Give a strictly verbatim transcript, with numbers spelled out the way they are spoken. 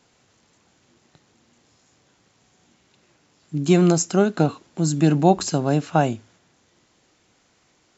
где в настройках у сбербокса вай фай